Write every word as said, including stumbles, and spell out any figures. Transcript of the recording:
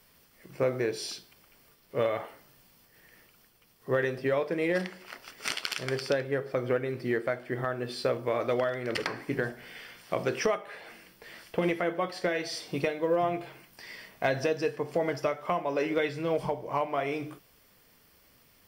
Plug this uh, right into your alternator, and this side here plugs right into your factory harness of uh, the wiring of the computer of the truck. twenty-five bucks, guys. You can't go wrong. At Z Z performance dot com, I'll let you guys know how, how my ink